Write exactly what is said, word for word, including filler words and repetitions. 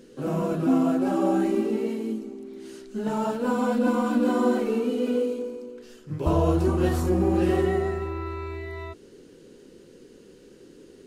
لا لا لا لایی بادوم خونه